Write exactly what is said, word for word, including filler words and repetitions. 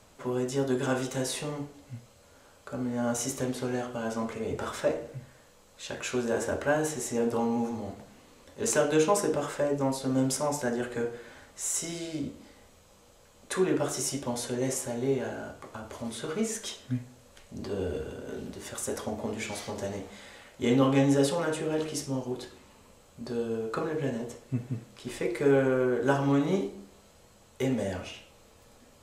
On pourrait dire de gravitation, comme il y a un système solaire par exemple est parfait, chaque chose est à sa place et c'est dans le mouvement. Et le cercle de champ c'est parfait dans ce même sens, c'est-à-dire que si tous les participants se laissent aller à, à prendre ce risque oui. de, de faire cette rencontre du champ spontané, il y a une organisation naturelle qui se met en route, de, comme les planètes, qui fait que l'harmonie émerge.